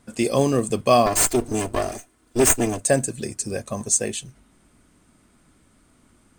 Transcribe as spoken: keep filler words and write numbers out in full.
The owner of the bar stood nearby, listening attentively to their conversation.